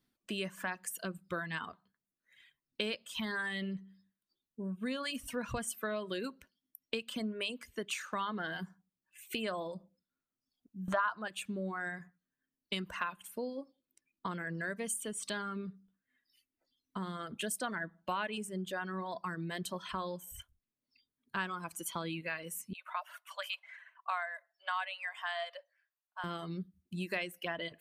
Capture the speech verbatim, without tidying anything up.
the effects of burnout. It can really throw us for a loop. It can make the trauma feel that much more impactful on our nervous system, um, just on our bodies in general, our mental health. I don't have to tell you guys. You probably are nodding your head. Um, you guys get it